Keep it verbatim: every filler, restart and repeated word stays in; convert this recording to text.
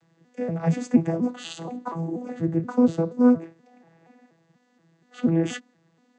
And I just think that looks so cool. It's a good close up look. So yes,